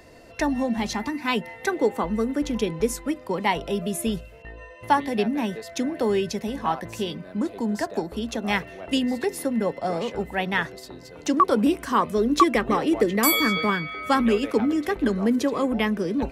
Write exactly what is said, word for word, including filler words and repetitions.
Trong hôm hai mươi sáu tháng hai, trong cuộc phỏng vấn với chương trình This Week của đài A B C, vào thời điểm này, chúng tôi chưa thấy họ thực hiện bước cung cấp vũ khí cho Nga vì mục đích xung đột ở Ukraine. Chúng tôi biết họ vẫn chưa gạt bỏ ý tưởng đó hoàn toàn và Mỹ cũng như các đồng minh châu Âu đang gửi một